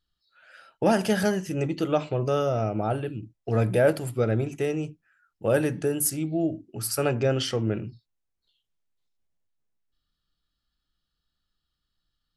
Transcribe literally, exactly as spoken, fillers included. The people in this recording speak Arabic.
وبعد كده خدت النبيت الأحمر ده يا معلم ورجعته في براميل تاني، وقالت ده نسيبه والسنة الجاية نشرب منه.